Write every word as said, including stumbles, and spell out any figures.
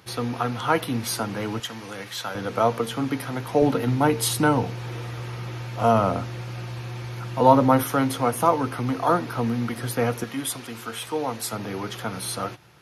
So I'm hiking Sunday, which I'm really excited about, but it's going to be kind of cold. It might snow. Uh, a lot of my friends who I thought were coming aren't coming because they have to do something for school on Sunday, which kind of sucks.